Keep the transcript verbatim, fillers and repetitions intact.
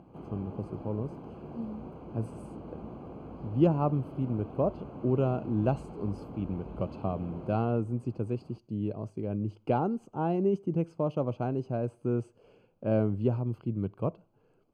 von Apostel Paulus. Mhm. Also wir haben Frieden mit Gott oder lasst uns Frieden mit Gott haben. Da sind sich tatsächlich die Ausleger nicht ganz einig, die Textforscher. Wahrscheinlich heißt es, äh, wir haben Frieden mit Gott.